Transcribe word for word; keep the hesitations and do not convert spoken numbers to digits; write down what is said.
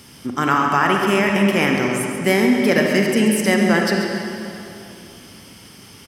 on all body care and candles. Then get a fifteen stem bunch of